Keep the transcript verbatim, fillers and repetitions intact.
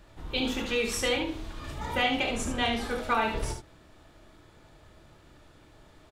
Introducing, then getting some names for private